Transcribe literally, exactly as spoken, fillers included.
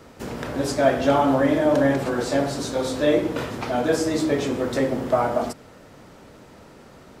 This guy, John Marino, ran for San Francisco State. Uh, this, these pictures were taken by about